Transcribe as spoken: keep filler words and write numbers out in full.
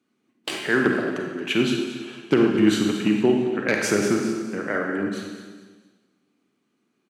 cared about their riches, their abuse of the people, their excesses, their arrogance.